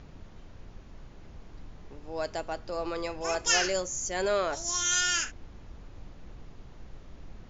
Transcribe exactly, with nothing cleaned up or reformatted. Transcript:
Вот, а потом у него отвалился нос.